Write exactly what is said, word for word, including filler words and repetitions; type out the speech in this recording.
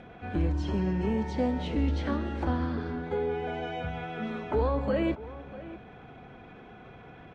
也请你剪去长发，我会。